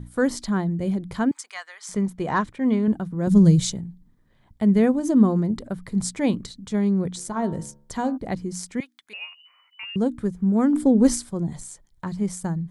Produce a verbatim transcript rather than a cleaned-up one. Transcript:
first time they had come together since the afternoon of revelation, and there was a moment of constraint during which Silas tugged at his streaked beard and looked with mournful wistfulness at his son.